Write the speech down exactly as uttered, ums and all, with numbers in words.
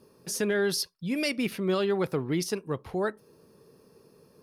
Listeners, you may be familiar with a recent report